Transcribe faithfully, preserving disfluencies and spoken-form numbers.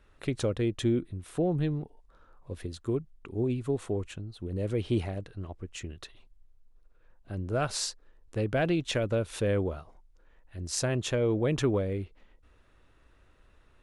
Quixote to inform him of his good or evil fortunes whenever he had an opportunity. And thus they bade each other farewell, and Sancho went away